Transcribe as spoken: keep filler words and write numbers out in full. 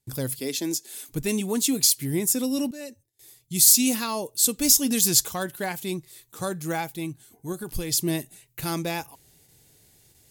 clarifications. But then you once you experience it a little bit, you see how, so basically there's this card crafting, card drafting, worker placement, combat.